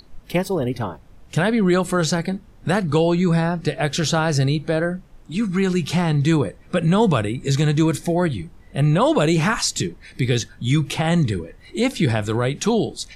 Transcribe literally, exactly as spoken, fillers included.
Cancel anytime. Can I be real for a second? That goal you have to exercise and eat better, you really can do it. But nobody is going to do it for you. And nobody has to, because you can do it if you have the right tools.